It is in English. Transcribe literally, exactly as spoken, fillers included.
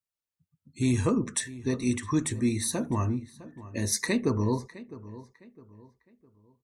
He hoped that it would be someone as capable